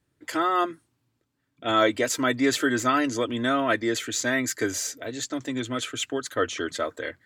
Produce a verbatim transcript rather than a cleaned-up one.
com. Uh, you got some ideas for designs? Let me know. Ideas for sayings, because I just don't think there's much for sports card shirts out there.